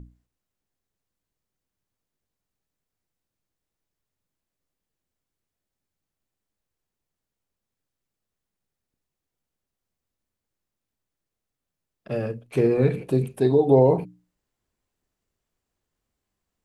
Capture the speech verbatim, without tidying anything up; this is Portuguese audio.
É, porque tem que ter gogó.